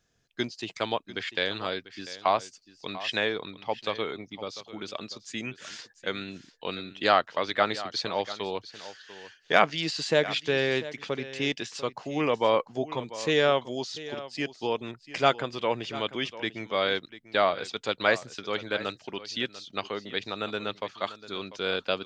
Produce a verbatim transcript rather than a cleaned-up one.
günstig Klamotten bestellen, halt dieses Fast und schnell und Hauptsache irgendwie was Cooles anzuziehen. Ähm, und ja, quasi gar nicht so ein bisschen auf so, ja, wie ist es hergestellt? Die Qualität ist zwar cool, aber wo kommt's her? Wo ist es produziert worden? Klar kannst du da auch nicht immer durchblicken, weil ja, es wird halt meistens in solchen Ländern produziert, nach irgendwelchen anderen Ländern verfrachtet und äh, da wird